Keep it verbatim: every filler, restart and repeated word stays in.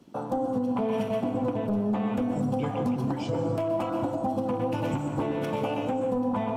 I'm addicted to research.